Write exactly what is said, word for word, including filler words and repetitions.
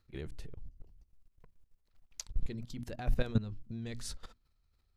negative two. Going to keep the F M in the mix